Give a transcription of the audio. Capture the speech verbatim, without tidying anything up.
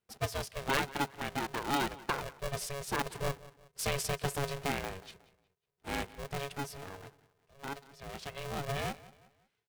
As pessoas que vão para o período da ouro, tá, sem ser, tipo, sem ser questão de internet. E muita gente pensa assim, não, eu cheguei a morrer,